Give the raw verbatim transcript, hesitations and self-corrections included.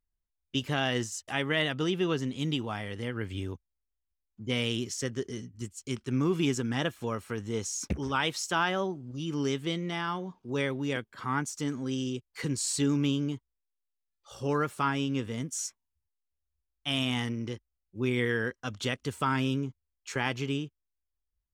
because I read, I believe it was an IndieWire, their review. They said that it's, it, the movie is a metaphor for this lifestyle we live in now, where we are constantly consuming horrifying events and we're objectifying tragedy